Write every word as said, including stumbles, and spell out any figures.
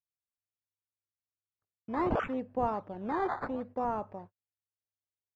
Настя и папа, Настя и папа.